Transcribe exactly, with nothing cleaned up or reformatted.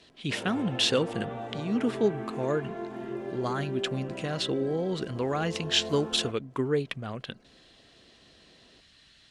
He found himself in a beautiful garden, lying between the castle walls and the rising slopes of a great mountain.